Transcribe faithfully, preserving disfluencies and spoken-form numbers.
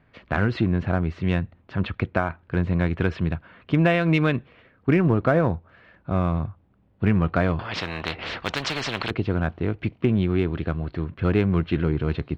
나눌 수 있는 사람이 있으면 참 좋겠다 그런 생각이 들었습니다. 김나영님은 우리는 뭘까요? 어, 우리는 뭘까요? 하셨는데 어떤 책에서는 그렇게 적어놨대요. 빅뱅 이후에 우리가 모두 별의 물질로 이루어졌기